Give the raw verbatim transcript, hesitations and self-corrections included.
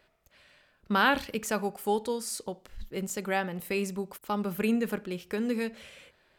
Maar ik zag ook foto's op Instagram en Facebook van bevriende verpleegkundigen